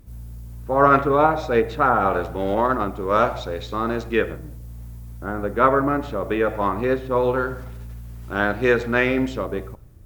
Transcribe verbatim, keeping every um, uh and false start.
For unto us a child is born, unto us a son is given, and the government shall be upon his shoulder, and his name shall be called